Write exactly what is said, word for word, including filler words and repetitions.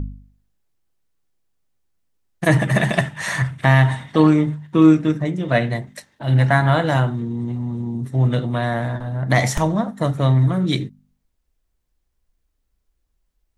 À, tôi tôi tôi thấy như vậy này. Ờ, người ta nói là ừm, phụ nữ mà đẻ xong á thường thường nó dị